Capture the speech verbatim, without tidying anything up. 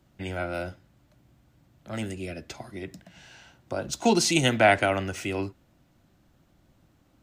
didn't even have a, I don't even think he had a target. But it's cool to see him back out on the field.